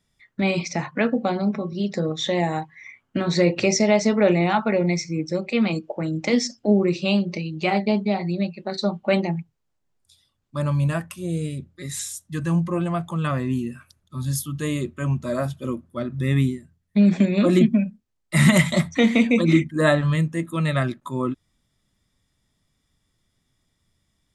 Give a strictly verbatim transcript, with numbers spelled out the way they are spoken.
Me estás preocupando un poquito, o sea, no sé qué será ese problema, pero necesito que me cuentes urgente. Ya, ya, ya, dime qué pasó, cuéntame. Bueno, mira que pues, yo tengo un problema con la bebida. Entonces tú te preguntarás, pero ¿cuál bebida? Pues, li- Ujú. pues literalmente con el alcohol.